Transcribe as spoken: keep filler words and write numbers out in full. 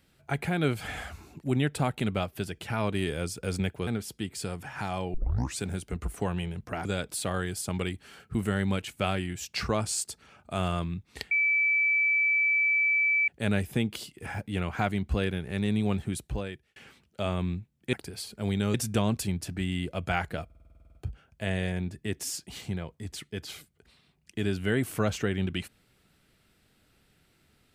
I kind of, when you're talking about physicality, as as Nick kind of speaks of how Person has been performing in practice, that Sarri is somebody who very much values trust. Um, and I think, you know, having played and, and anyone who's played, um, practice, and we know it's daunting to be a backup, and it's, you know, it's it's it is very frustrating to be